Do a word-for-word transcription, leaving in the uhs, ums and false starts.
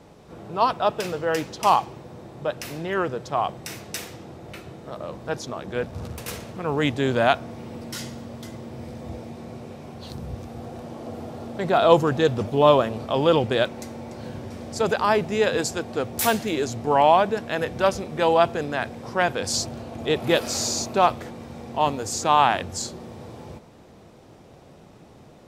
Not up in the very top, but near the top. Uh-oh, that's not good. I'm gonna redo that. I think I overdid the blowing a little bit. So the idea is that the puntee is broad and it doesn't go up in that crevice. It gets stuck on the sides.